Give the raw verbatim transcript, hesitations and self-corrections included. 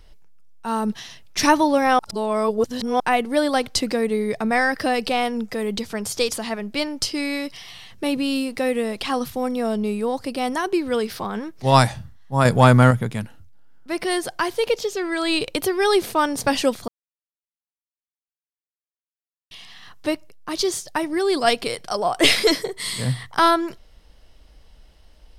um, travel around Laura. I'd really like to go to America again, go to different states I haven't been to, maybe go to California or New York again. That'd be really fun. Why? Why? Why America again? Because I think it's just a really, it's a really fun, special place. But I just, I really like it a lot. Yeah. Um.